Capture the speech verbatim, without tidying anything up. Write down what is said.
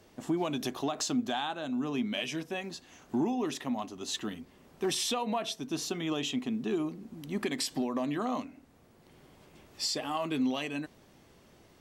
If we wanted to collect some data and really measure things, rulers come onto the screen. There's so much that this simulation can do, you can explore it on your own. Sound and light energy.